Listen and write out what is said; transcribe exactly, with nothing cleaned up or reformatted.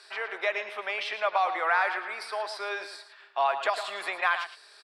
To get information about your Azure resources, uh, just using natural